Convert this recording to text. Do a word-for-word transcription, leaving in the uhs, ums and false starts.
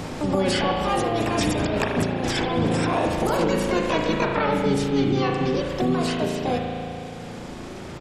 Больше отказывать не кажется своими сложно стоит какие-то праздничные дни отменить, думаю, что стоит